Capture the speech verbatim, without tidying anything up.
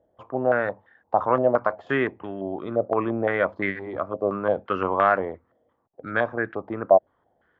που είναι τα χρόνια μεταξύ του, είναι πολύ νέοι αυτοί, αυτό το, το ζευγάρι, μέχρι το ότι είναι